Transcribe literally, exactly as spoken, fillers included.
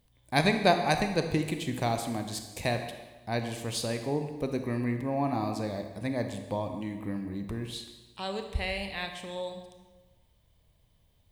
I think that I think the Pikachu costume I just kept, I just recycled, but the Grim Reaper one, I was like, I, I think I just bought new Grim Reapers. I would pay actual